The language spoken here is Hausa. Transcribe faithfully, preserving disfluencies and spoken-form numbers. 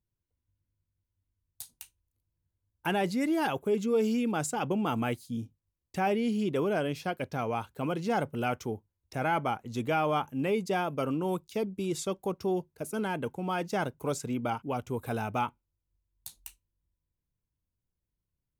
A Najeriya akwai jihohi masu abin mamaki, tarihi da wuraren shaƙatawa kamar Jihar Filato, Taraba, Jigawa, Niger, Borno, Kebbi, Sokoto, Katsina da kuma Jihar Cross River wato Calabar.